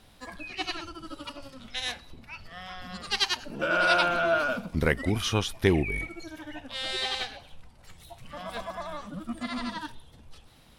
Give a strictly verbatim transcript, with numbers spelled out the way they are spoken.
Recursos T V.